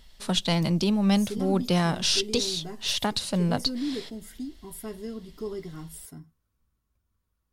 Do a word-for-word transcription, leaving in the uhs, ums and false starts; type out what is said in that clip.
vorstellen, in dem Moment, wo der Stich stattfindet.